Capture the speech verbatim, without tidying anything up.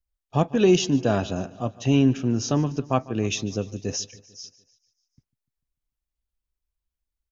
Population data obtained from the sum of the populations of the districts.